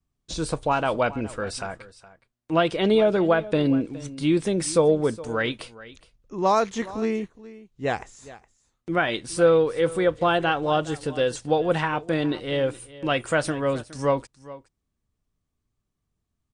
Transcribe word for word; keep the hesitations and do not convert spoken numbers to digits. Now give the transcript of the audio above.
It's just a flat-out weapon for a sec. Like any other weapon, do you think Soul would break? Logically, yes. Right, so if we apply that logic to this, what would happen if, like, Crescent Rose broke